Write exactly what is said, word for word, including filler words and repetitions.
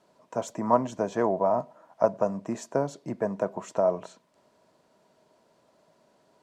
Testimonis de Jehovà, adventistes i pentecostals.